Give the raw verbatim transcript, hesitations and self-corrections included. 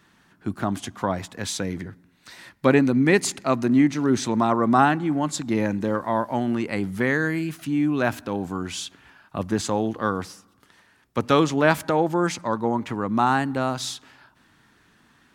who comes to Christ as Savior. But in the midst of the New Jerusalem, I remind you once again, there are only a very few leftovers of this old earth. But those leftovers are going to remind us